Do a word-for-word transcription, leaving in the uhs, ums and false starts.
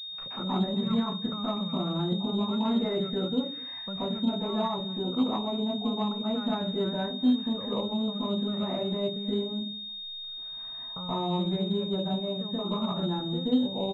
Analizini yaptıktan sonra hani kullanman gerekiyordur. Başına bela atıyordur ama yine kullanmayı tercih edersin. Çünkü onun sonucunda elde ettiğin zehir ya da neyse o daha önemlidir. O